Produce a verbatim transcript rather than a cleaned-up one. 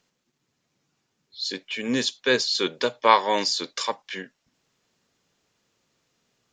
C'est une espèce d'apparence trapue.